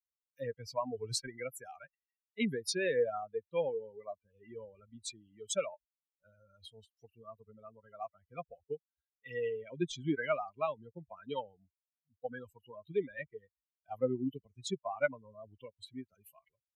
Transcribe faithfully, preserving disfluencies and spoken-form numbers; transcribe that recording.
e pensavamo volesse ringraziare, e invece ha detto: guardate, io la bici io ce l'ho, eh, sono fortunato che me l'hanno regalata anche da poco, e ho deciso di regalarla a un mio compagno un po' meno fortunato di me, che avrebbe voluto partecipare ma non ha avuto la possibilità di farlo.